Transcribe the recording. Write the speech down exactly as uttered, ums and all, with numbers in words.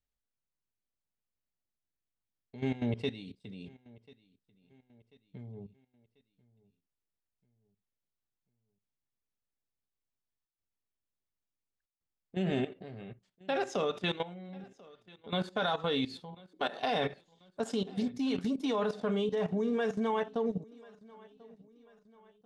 Hum, entendi, entendi. Hum, uhum, uhum. Interessante, eu não, eu não esperava isso. Mas, é, assim, vinte vinte horas pra mim ainda é ruim, mas não é tão ruim.